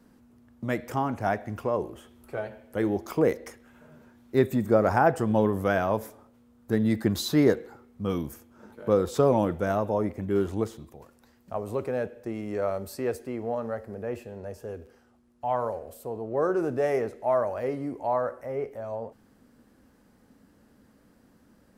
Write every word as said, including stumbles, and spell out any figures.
make contact and close. Okay. They will click. If you've got a hydromotor valve, then you can see it move. Okay. But a solenoid valve, all you can do is listen for it. I was looking at the um, C S D one recommendation and they said aural. So the word of the day is aural, A U R A L.